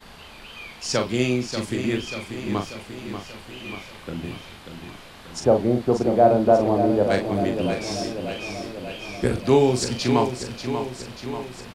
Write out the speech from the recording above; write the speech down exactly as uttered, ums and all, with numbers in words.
Se alguém te ferir, uma, uma, uma, também. Se alguém te obrigar a andar uma milha, vai comigo. Perdoa os que te maltratam.